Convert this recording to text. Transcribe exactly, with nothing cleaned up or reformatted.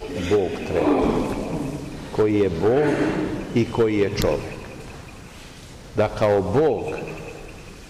Bog treba, koji je Bog i koji je čovjek. Da kao Bog